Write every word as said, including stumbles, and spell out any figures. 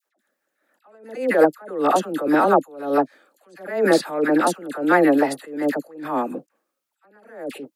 Aloimme riidellä kadulla asuntomme alapuolella, kun se Reimesholmen asunnoton nainen lähestyi meitä kuin haamu. Anna rööki,